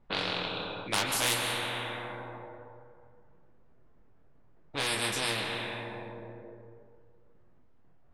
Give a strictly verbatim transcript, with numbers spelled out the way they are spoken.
南非。对对对。